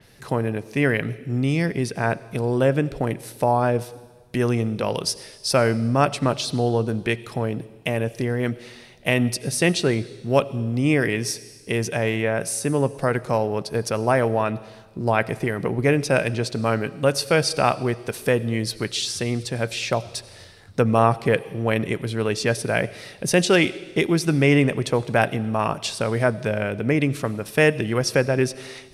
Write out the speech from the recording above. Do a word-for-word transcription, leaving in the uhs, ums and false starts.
Bitcoin and Ethereum, Near is at eleven point five billion dollars. So much, much smaller than Bitcoin and Ethereum. And essentially what Near is, is a uh, similar protocol. It's a layer one like Ethereum, but we'll get into that in just a moment. Let's first start with the Fed news, which seemed to have shocked the market when it was released yesterday. Essentially, it was the meeting that we talked about in March. So we had the, the meeting from the Fed, the U S Fed that is,